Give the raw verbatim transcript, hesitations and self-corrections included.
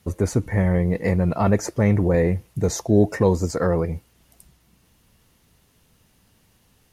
Disappearing in an unexplained way, the school closes early.